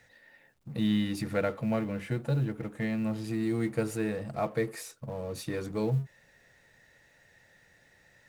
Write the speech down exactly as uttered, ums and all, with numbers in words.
Y si fuera como algún shooter, yo creo que no sé si ubicas de Apex o C S G O.